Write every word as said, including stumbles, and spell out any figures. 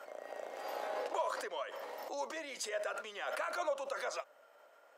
Бог ты мой! Уберите это от меня! Как оно тут оказалось?